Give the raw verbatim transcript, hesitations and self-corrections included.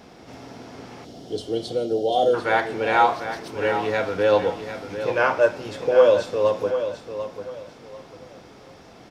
Just rinse it under water, vacuum it out, whatever you have available. You cannot let these coils fill up with